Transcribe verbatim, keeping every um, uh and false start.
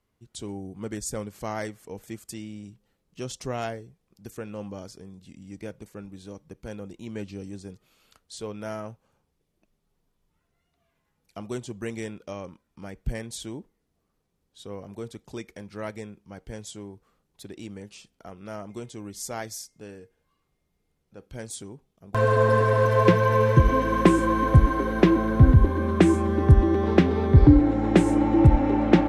to maybe seventy-five or fifty. Just try different numbers and you, you get different results depending on the image you're using. So now I'm going to bring in um, my pencil. So I'm going to click and drag in my pencil to the image. Um, now I'm going to resize the the pencil. I'm going to